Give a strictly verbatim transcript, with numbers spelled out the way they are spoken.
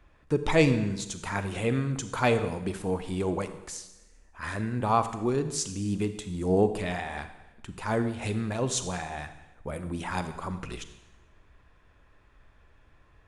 The pains to carry him to Cairo before he awakes, and afterwards leave it to your care to carry him elsewhere when we have accomplished